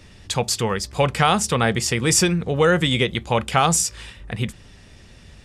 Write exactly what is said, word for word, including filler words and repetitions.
Top Stories podcast on A B C Listen or wherever you get your podcasts, and hit